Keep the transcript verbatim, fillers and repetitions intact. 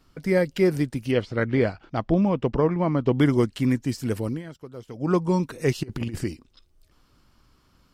και Δυτική Αυστραλία. Να πούμε ότι το πρόβλημα με τον πύργο κινητής τηλεφωνίας κοντά στο Wollongong έχει επιλυθεί.